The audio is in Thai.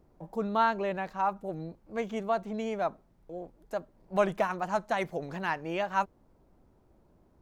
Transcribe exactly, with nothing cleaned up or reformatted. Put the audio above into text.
ขอบคุณมากเลยนะครับผมไม่คิดว่าที่นี่แบบจะบริการประทับใจผมขนาดนี้ครับ